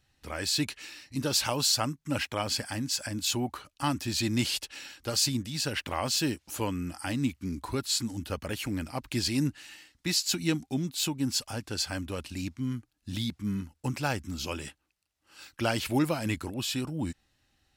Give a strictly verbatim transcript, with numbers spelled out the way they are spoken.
dreißig, in das Haus Sandner Straße eins einzog, ahnte sie nicht, dass sie in dieser Straße, von einigen kurzen Unterbrechungen abgesehen, bis zu ihrem Umzug ins Altersheim dort leben, lieben und leiden solle. Gleichwohl war eine große Ruhe